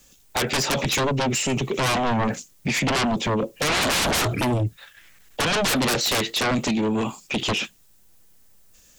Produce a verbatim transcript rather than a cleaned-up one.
Herkes hap içiyordu, duygusuzluk önemli. Bir film anlatıyordu. Onun da biraz şey, çalıntı gibi bu fikir.